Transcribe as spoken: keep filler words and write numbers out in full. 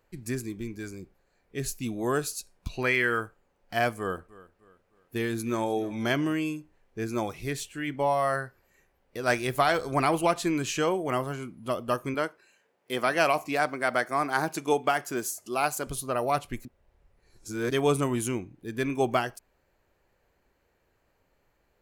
Disney being Disney. It's the worst player ever. There's no memory. There's no history bar. It, like if I when I was watching the show, when I was watching Darkwing Duck, if I got off the app and got back on, I had to go back to this last episode that I watched because there was no resume. It didn't go back. To